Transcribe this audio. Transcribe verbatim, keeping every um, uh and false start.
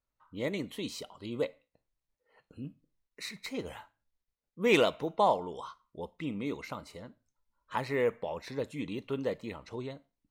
年龄最小的一位。嗯，是这个人。为了不暴露啊，我并没有上前，还是保持着距离蹲在地上抽烟。